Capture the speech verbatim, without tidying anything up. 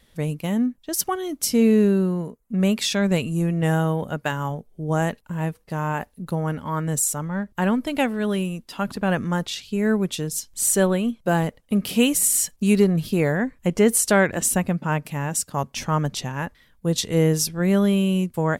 Reagan. Just wanted to make sure that you know about what I've got going on this summer. I don't think I've really talked about it much here, which is silly, but in case you didn't hear, I did start a second podcast called Trauma Chat, which is really for